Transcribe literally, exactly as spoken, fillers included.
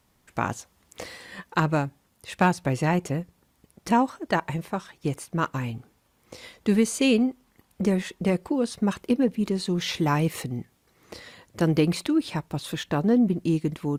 Spaß. Aber Spaß beiseite, tauche da einfach jetzt mal ein. Du wirst sehen, der, der Kurs macht immer wieder so Schleifen. Dann denkst du, ich habe was verstanden, bin irgendwo